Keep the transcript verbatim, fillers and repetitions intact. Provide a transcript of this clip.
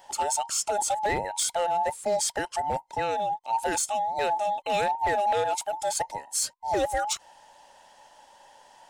It is extensively spanning the full spectrum of planning, investing, lending, and money management disciplines. Leverage.